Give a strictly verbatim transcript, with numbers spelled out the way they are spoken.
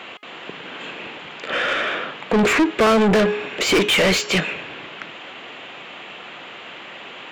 кунг фу панда все части.